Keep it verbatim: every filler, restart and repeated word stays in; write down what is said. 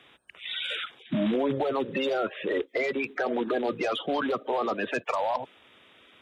Muy buenos días, eh, Erika, muy buenos días, Julia, toda la mesa de trabajo.